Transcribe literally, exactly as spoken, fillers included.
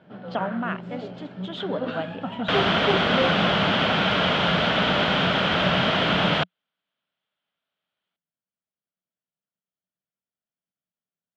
招骂，但是这这是我的观点，确实。